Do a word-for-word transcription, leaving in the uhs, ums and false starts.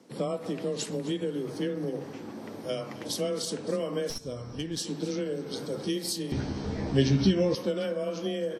Rezultati, kao što smo videli u filmu, osvajali se prva mesta, bili su državni reprezentativci, međutim, ovo što je najvažnije,